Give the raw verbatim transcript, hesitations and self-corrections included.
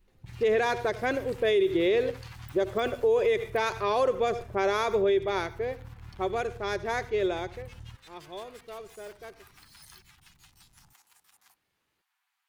चेहरा तखन उतरि गेल जखन ओ एकटा आओर बस खराब होयबाक खबर साझा केलक आ हम सब सड़कक